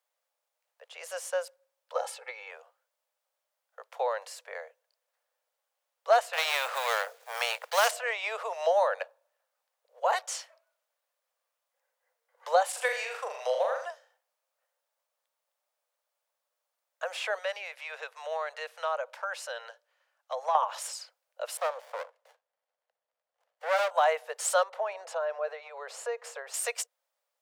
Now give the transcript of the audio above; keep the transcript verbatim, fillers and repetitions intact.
But Jesus says, "Blessed are you who are poor in spirit. Blessed are you who are meek. Blessed are you who mourn." What? Blessed are you who mourn? I'm sure many of you have mourned, if not a person, a loss of some sort. Throughout life, at some point in time, whether you were six or sixty,